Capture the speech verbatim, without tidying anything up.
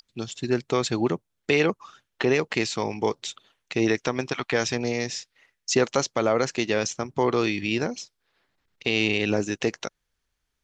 No estoy del todo seguro, pero creo que son bots, que directamente lo que hacen es ciertas palabras que ya están prohibidas, eh, las detectan.